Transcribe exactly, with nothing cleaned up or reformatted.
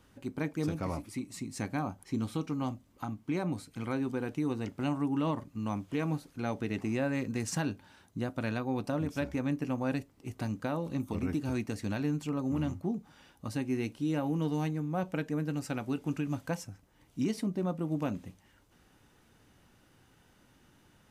que prácticamente se, si, si, se acaba. Si nosotros nos ampliamos el radio operativo del plano regulador, nos ampliamos la operatividad de, de sal ya para el agua potable, exacto, prácticamente nos vamos a ver estancados en políticas Correcto. habitacionales dentro de la comuna de uh-huh. Ancud. O sea que de aquí a uno o dos años más prácticamente no se van a poder construir más casas. Y ese es un tema preocupante.